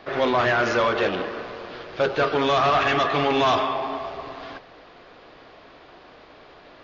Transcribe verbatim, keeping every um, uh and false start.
والله عز وجل، فاتقوا الله رحمكم الله.